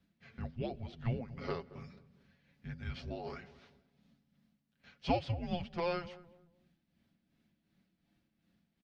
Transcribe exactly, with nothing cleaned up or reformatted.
and what was going to happen in his life. It's also one of those times